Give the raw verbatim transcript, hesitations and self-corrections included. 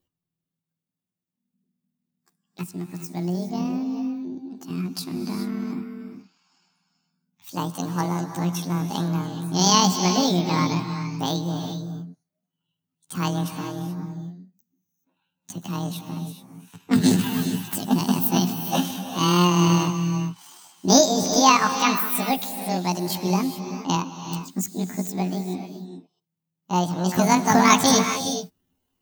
Lass mal kurz überlegen. Der hat schon da. Vielleicht in Holland, Deutschland, England. Ja, ja, ich überlege gerade. Belgien. Italien, Spanien. Türkei, Spanien. Türkei, ja, safe. Äh. Nee, ich gehe ja auch ganz zurück, so bei den Spielern. Ja, ich muss mir kurz überlegen. Ja, ich habe nicht gesagt, aber okay.